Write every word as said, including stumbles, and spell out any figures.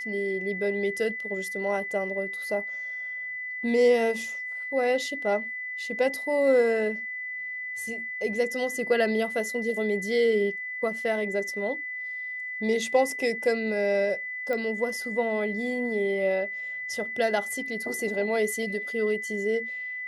les les bonnes méthodes pour justement atteindre tout ça. Mais, heu, ouais, je sais pas. Je sais pas trop, heu, c'est exactement c'est quoi la meilleure façon d'y remédier et quoi faire exactement. Mais je pense que comme, heu, comme on voit souvent en ligne et heu, sur plein d'articles et tout, c'est vraiment essayer de prioriser